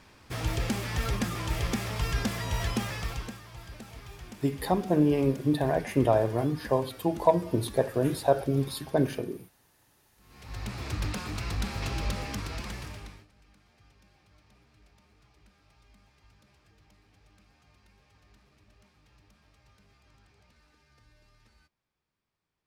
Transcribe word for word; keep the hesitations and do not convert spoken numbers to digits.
The accompanying interaction diagram shows two Compton scatterings happening sequentially.